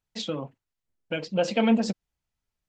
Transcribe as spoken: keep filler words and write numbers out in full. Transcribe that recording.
eso. Básicamente se